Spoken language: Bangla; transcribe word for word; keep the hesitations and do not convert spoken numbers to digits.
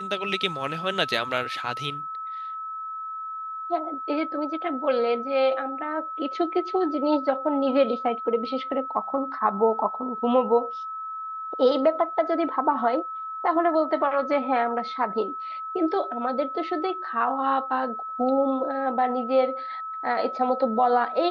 চিন্তা করলে কি মনে হয় না যে আমরা স্বাধীন? হ্যাঁ, এই যে তুমি যেটা বললে যে আমরা কিছু কিছু জিনিস যখন নিজে ডিসাইড করি, বিশেষ করে কখন খাবো কখন ঘুমোবো, এই ব্যাপারটা যদি ভাবা হয় তাহলে বলতে পারো যে হ্যাঁ আমরা স্বাধীন। কিন্তু আমাদের তো শুধু এই খাওয়া বা ঘুম আহ, বা নিজের আহ, ইচ্ছা মতো বলা, এই